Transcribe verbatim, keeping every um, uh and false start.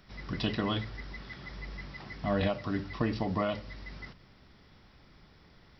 particularly. I already had a pretty, pretty full breath.